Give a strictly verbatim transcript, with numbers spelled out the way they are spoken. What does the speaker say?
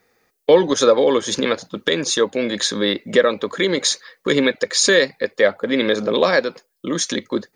Olgu seda voolu siis nimetatud bensiopungiks või gerontokrimiks, põhimõtteks see, et eakad inimesed on lahedad, lustlikud